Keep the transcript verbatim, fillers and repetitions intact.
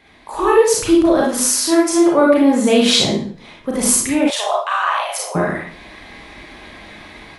Corners people of a certain organization with a spiritual eye, as it were.